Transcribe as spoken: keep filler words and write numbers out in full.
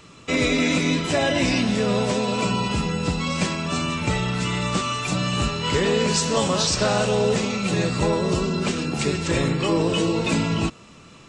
Cariño, que es lo más caro y mejor que tengo.